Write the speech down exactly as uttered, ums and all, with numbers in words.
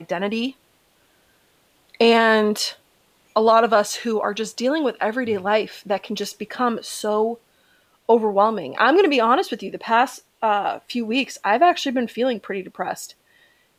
identity. And a lot of us who are just dealing with everyday life that can just become so overwhelming. I'm going to be honest with you. The past uh, few weeks, I've actually been feeling pretty depressed.